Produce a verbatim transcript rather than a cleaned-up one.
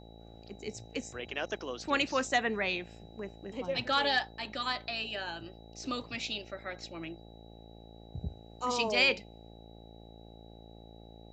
It's it's it's breaking out the glow sticks. twenty-four seven rave with with. I got a I got a um, smoke machine for hearth swarming. Oh. She did.